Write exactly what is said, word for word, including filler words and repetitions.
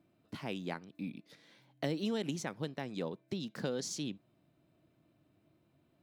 太阳雨。呃，因为理想混蛋有地科系